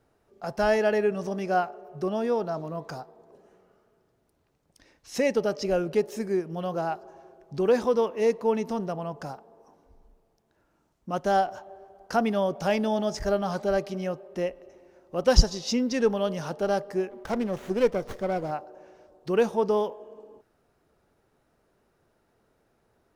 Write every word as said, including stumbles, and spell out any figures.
与えられる望みがどのようなものか、生徒たちが受け継ぐものがどれほど栄光に富んだものか、また神の大能の力の働きによって私たち信じる者に働く神の優れた力がどれほど